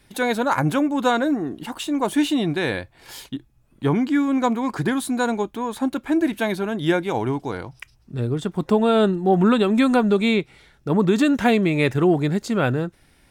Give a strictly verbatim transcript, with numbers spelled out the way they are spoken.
입장에서는 안정보다는 혁신과 쇄신인데 염기훈 감독을 그대로 쓴다는 것도 선뜻 팬들 입장에서는 이해하기 어려울 거예요. 네, 그렇죠. 보통은 뭐 물론 염기훈 감독이 너무 늦은 타이밍에 들어오긴 했지만은